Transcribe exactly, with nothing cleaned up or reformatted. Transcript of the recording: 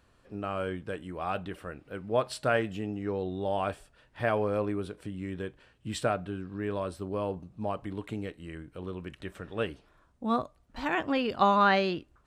know that you are different? At what stage in your life, how early was it for you that you started to realise the world might be looking at you a little bit differently? Well, apparently I